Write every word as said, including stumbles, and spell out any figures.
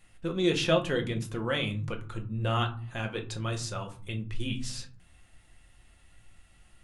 Built me a shelter against the rain, but could not have it to myself in peace.